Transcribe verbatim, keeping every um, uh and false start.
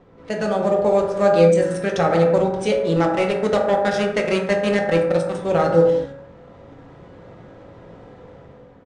te da novo rukovodstvo Agencije za sprečavanje korupcije ima priliku da pokaže integritet i nepristrasnost u radu